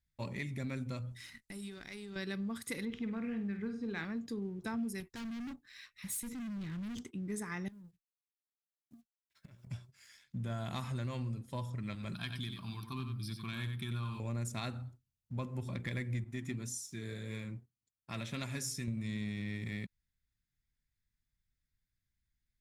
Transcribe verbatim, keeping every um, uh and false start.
اه، ايه الجمال ده؟ ايوه ايوه، لما اختي قالت لي مره ان الرز اللي عملته طعمه زي بتاع ماما، حسيت اني عملت انجاز عالمي. ده احلى نوع من الفخر لما الاكل يبقى مرتبط بذكريات كده. وانا ساعات بطبخ اكلات جدتي بس آه، علشان احس اني